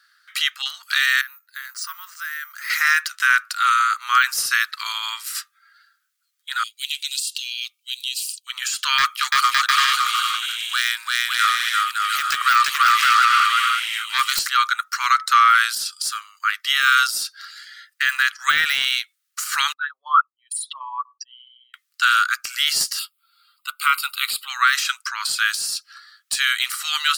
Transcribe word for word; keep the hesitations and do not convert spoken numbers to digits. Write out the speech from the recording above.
people, and, and some of them had that uh, mindset of, you know, when you're going to start, when you when you start your company, when, when you know, you know, hit the ground running, you obviously are going to productize some ideas, and that really, from day one, you start the, the at least the patent exploration process to inform yourself